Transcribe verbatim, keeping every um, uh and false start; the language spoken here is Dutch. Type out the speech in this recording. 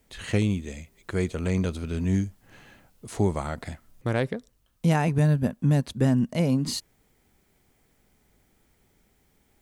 Geen idee. Ik weet alleen dat we er nu voor waken. Marijke? Ja, ik ben het met Ben eens.